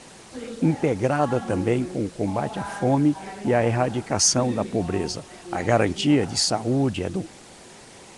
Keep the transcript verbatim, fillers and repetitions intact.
integrada também com o combate à fome e a erradicação da pobreza, a garantia de saúde, educação.